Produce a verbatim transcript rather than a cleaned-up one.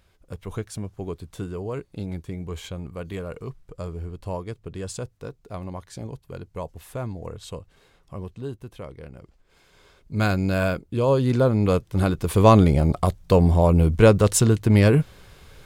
Ett projekt som har pågått i tio år, ingenting börsen värderar upp överhuvudtaget på det sättet. Även om aktien har gått väldigt bra på fem år så har det gått lite trögare nu. Men eh, jag gillar ändå den här lite förvandlingen, att de har nu breddat sig lite mer.